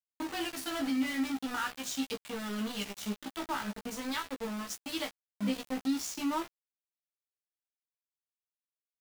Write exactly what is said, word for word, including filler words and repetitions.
con quelli che sono degli elementi magici e più onirici, tutto quanto disegnato con uno stile delicatissimo